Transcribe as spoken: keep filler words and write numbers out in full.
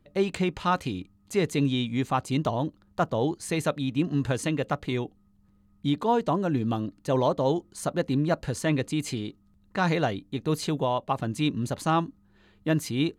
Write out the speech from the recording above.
A K Party 即係正義與發展黨得到四十二點五 percent 嘅得票，而該黨嘅聯盟就攞到十一點一 percent 嘅支持，加起嚟亦都超過百分之五十三。因此